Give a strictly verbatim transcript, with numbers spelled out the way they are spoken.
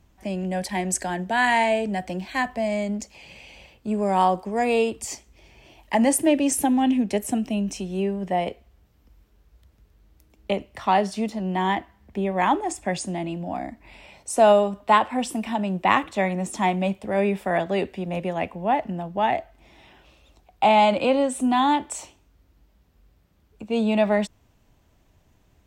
No time's gone by, nothing happened, you were all great. And this may be someone who did something to you that it caused you to not be around this person anymore. So that person coming back during this time may throw you for a loop. You may be like, what in the what? And it is not the universe